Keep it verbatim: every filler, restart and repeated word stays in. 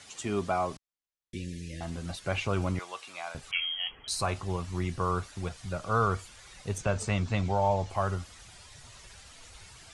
too about being the end, and especially when you're looking at it, cycle of rebirth with the Earth, it's that same thing. We're all a part of